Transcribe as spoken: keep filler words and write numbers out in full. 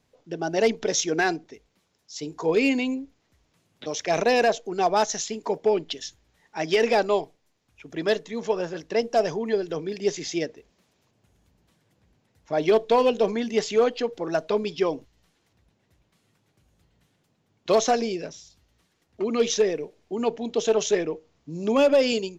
de manera impresionante. Cinco innings, dos carreras, una base, cinco ponches. Ayer ganó su primer triunfo desde el treinta de junio del dos mil diecisiete. Falló todo el dos mil dieciocho por la Tommy John. Dos salidas, uno y cero, uno punto cero cero, nueve innings,